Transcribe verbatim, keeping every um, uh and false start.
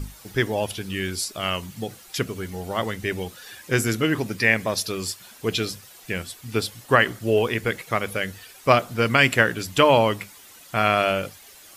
people often use, um, well, typically more right-wing people, is there's a movie called The Dam Busters, which is, you know, this great war epic kind of thing. But the main character's dog uh,